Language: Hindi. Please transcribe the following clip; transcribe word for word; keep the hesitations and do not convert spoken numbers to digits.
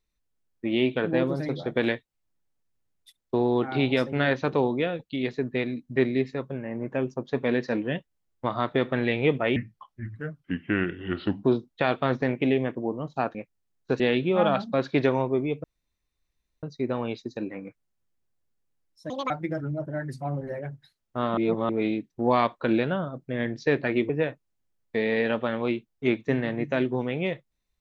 तो यही करते हैं वो तो अपन सही सबसे बात है। पहले। तो ठीक हाँ है, सही अपना ऐसा बात है। तो हो गया कि ऐसे दिल, दिल्ली से अपन नैनीताल सबसे पहले चल रहे हैं। वहां पे अपन लेंगे बाइक। ठीक ठीक है, ठीक है, ये सब। कुछ चार पांच दिन के लिए मैं तो बोल रहा हूँ, साथ में सच जाएगी, और हाँ हाँ, आसपास की जगहों पे भी अपन सीधा वहीं से चल लेंगे। सही बात भी कर लूंगा, थोड़ा डिस्काउंट हो जाएगा। हाँ ये वहाँ वही वो आप कर लेना अपने एंड से ताकि हो जाए। फिर अपन वही एक दिन नैनीताल घूमेंगे।